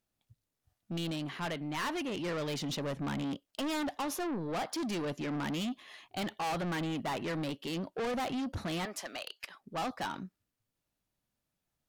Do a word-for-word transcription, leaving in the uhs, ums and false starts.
meaning how to navigate your relationship with money, and also what to do with your money and all the money that you're making or that you plan to make. Welcome.